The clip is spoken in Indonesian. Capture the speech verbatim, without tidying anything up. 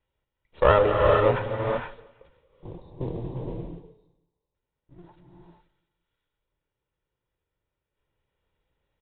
Soalnya